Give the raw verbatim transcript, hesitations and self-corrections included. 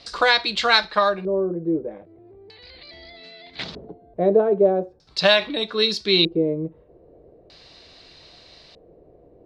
crappy trap card in order to do that. And I guess, technically speaking,